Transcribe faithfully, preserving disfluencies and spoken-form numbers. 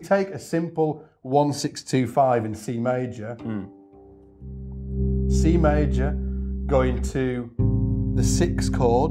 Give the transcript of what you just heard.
Take a simple one six two five in C major, mm. C major, going to the six chord,